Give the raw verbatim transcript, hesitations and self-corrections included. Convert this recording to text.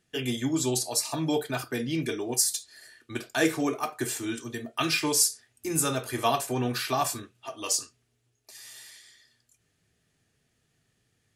Jusos aus Hamburg nach Berlin gelotst, mit Alkohol abgefüllt und im Anschluss in seiner Privatwohnung schlafen hat lassen.